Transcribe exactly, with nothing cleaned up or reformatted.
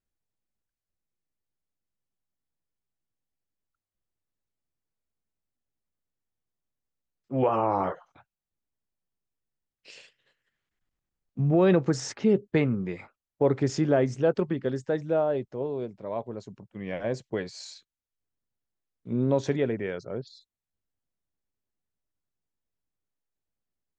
Wow. Bueno, pues es que depende, porque si la isla tropical está aislada de todo, del trabajo, de las oportunidades, pues no sería la idea, ¿sabes?